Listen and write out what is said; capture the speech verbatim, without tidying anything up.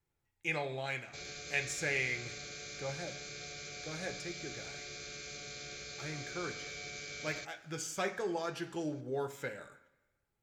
in a lineup and saying, go ahead, go ahead, take your guy. I encourage it. Like, I, the psychological warfare